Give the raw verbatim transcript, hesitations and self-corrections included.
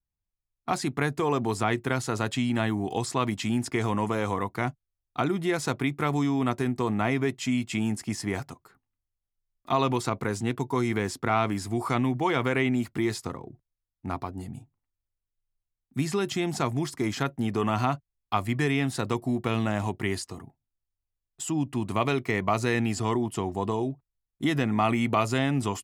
Asi preto, lebo zajtra sa začínajú oslavy čínskeho nového roka a ľudia sa pripravujú na tento najväčší čínsky sviatok. Alebo sa pre znepokojivé správy z Wuhanu boja verejných priestorov. Napadne mi. Vyzlečiem sa v mužskej šatni do naha a vyberiem sa do kúpeľného priestoru. Sú tu dva veľké bazény s horúcou vodou, jeden malý bazén so